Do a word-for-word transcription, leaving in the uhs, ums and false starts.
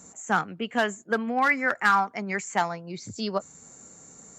some because the more you're out and you're selling, you see what